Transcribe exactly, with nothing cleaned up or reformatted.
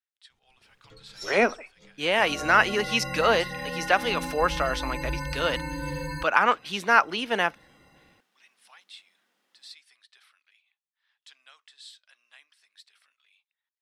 Really? Yeah, he's not. He, he's good. Like, he's definitely a four star or something like that. He's good, but I don't. He's not leaving after. Will invite you to see things differently, to notice and name things differently,